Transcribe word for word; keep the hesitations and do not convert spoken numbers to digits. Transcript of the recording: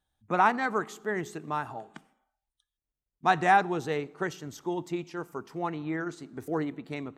But I never experienced it in my home. My dad was a Christian school teacher for twenty years before he became a